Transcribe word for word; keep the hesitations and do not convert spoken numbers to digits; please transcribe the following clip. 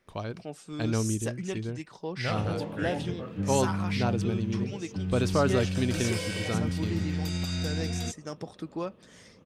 quiet for and no meetings either. Décroche, no, that's l'avion, well, not as many meetings. But as far as like communicating with the design team, c'est n'importe quoi.